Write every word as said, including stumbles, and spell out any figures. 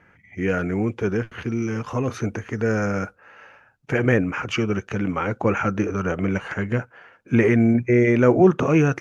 يعني وأنت داخل خلاص أنت كده في أمان، ما حدش يقدر يتكلّم معاك ولا حد يقدر يعمل لك حاجة، لإن لو قُلت أي هت